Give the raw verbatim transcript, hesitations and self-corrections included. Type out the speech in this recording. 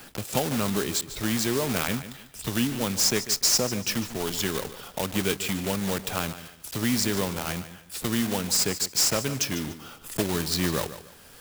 The phone number is three zero nine, three one six, seven two four zero. I'll give that to you one more time, three zero nine, three one six, seven two four zero.